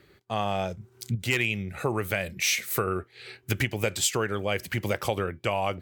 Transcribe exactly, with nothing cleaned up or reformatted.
uh, getting her revenge for the people that destroyed her life, the people that called her a dog,